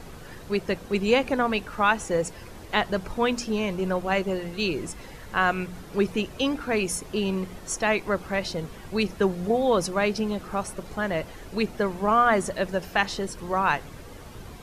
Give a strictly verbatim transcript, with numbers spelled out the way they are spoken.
with the with the economic crisis at the pointy end in the way that it is, um, with the increase in state repression, with the wars raging across the planet, with the rise of the fascist right,